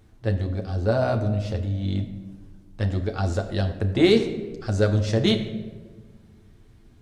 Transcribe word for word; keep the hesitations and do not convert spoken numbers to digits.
dan juga azabun syadid, dan juga azab yang pedih, azabun syadid.